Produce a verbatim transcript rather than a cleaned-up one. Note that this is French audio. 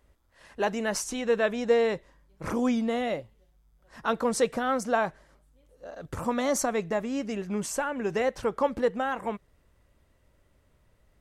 La dynastie de David est ruinée. En conséquence, la euh, promesse avec David, il nous semble d'être complètement rompue.